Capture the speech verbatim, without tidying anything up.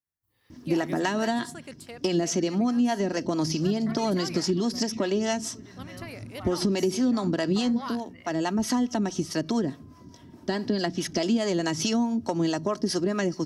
de la palabra en la ceremonia de reconocimiento a nuestros ilustres colegas por su merecido nombramiento para la más alta magistratura, tanto en la Fiscalía de la Nación como en la Corte Suprema de Justicia.